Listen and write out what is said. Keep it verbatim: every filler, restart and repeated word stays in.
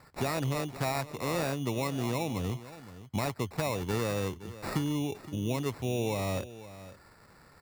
John Hancock, and the one, the only, Michael Kelly. They are two wonderful uh,